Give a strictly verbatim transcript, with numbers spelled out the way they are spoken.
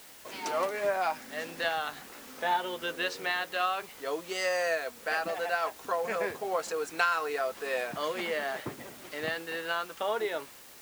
Oh yeah. And uh, battled this Mad Dog. Yo yeah, battled it out. Crow Hill course. It was gnarly out there. Oh yeah. And ended it on the podium.